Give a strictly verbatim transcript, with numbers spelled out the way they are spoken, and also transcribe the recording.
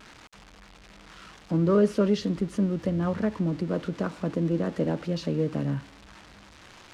Ondo ez hori sentitzen duten haurrak motibatuta joaten dira terapia saioetara.